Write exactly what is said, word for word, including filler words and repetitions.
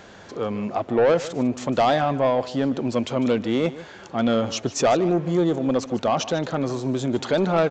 ähm, abläuft. Und von daher haben wir auch hier mit unserem Terminal D eine Spezialimmobilie, wo man das gut darstellen kann. Das ist ein bisschen getrennt halt.